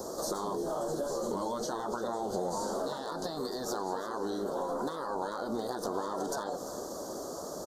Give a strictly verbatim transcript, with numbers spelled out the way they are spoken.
So, what we're trying to bring on for? Yeah, I think it's a rivalry. Not a rivalry, I mean, it has a rivalry type